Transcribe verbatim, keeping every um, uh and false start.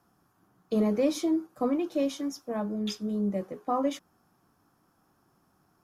In addition, communications problems mean that the Polish